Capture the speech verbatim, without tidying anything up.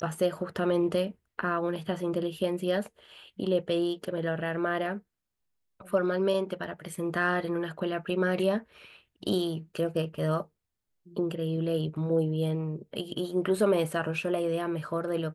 pasé justamente a una de estas inteligencias y le pedí que me lo rearmara formalmente para presentar en una escuela primaria y creo que quedó increíble y muy bien. I- incluso me desarrolló la idea mejor de lo